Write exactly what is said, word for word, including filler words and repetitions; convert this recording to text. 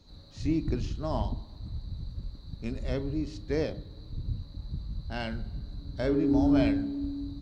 see Krishna in every step and every moment